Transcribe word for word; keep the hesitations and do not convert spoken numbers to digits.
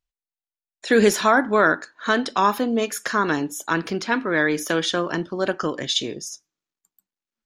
Through his hard work, Hunt often makes comments on contemporary social and political issues.